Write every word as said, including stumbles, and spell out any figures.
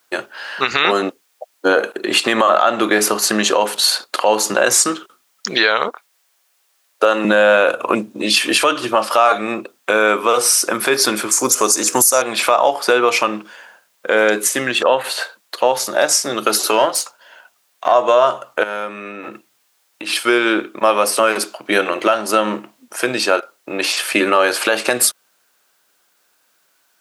Ja. Mhm. Und äh, ich nehme mal an, du gehst auch ziemlich oft draußen essen. Ja. Dann, äh, und ich, ich wollte dich mal fragen, äh, was empfiehlst du denn für Foodspots? Ich muss sagen, ich war auch selber schon äh, ziemlich oft draußen essen in Restaurants, aber ähm, ich will mal was Neues probieren und langsam finde ich halt nicht viel Neues. Vielleicht kennst du